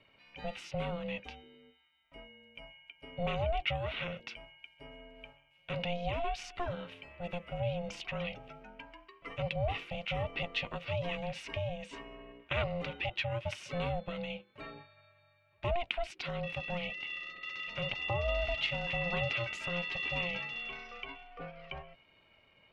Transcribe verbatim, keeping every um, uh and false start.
What's doing it? Maybe draw a hat. And a yellow scarf with a green stripe. And Miffy drew a picture of her yellow skis. And a picture of a snow bunny. Then it was time for break. And all the children went outside to play.